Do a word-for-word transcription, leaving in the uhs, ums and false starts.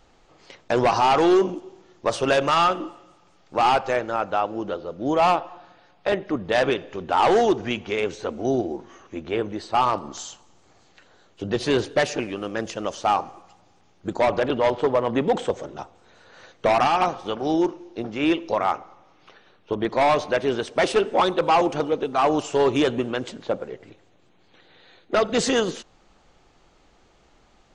And wa Harun wa Sulaiman wa atayna Dawood Zabura, and to David, to Dawood we gave Zabur, we gave the Psalms. So this is a special, you know, mention of Psalms, because that is also one of the books of Allah. Torah, Zabur, Injil, Quran. So because that is a special point about Hazrat Dawood, so he has been mentioned separately. Now this is